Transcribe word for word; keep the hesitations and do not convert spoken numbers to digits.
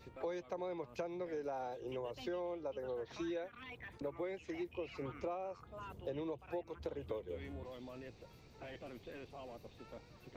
Hoy estamos demostrando que la innovación, la tecnología no pueden seguir concentradas en unos pocos territorios.